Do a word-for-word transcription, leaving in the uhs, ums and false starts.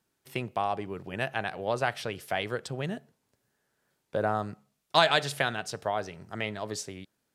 think Barbie would win it, and it was actually favourite to win it. But um, I, I just found that surprising. I mean, obviously,